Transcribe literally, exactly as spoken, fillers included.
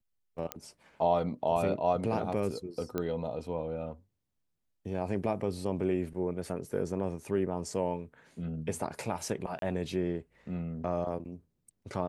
But I'm I I think I'm gonna have to Blackbirds was agree on that as well. yeah, I think Blackbirds was unbelievable in the sense that there's another three man song. Yeah. Mm, It's that classic like energy, mm, um, kind